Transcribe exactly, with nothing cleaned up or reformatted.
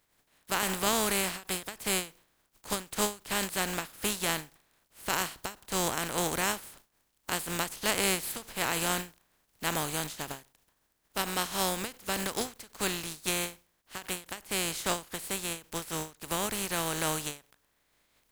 و انوار حقیقت کنتو کنزا مخفیا فاحببت ان اعرف از مطلع صبح عیان نمایان شود و محامد و نعوت کلیه حقیقت شاخصه بزرگواری را لایق